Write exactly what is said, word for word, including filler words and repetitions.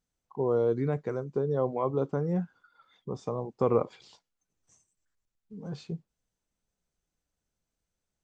ولينا كلام تاني أو مقابلة تانية، بس أنا مضطر أقفل. ماشي.